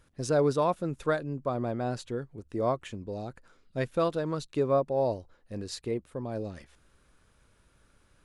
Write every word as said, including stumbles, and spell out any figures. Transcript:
As I was often threatened by my master with the auction block, I felt I must give up all and escape for my life.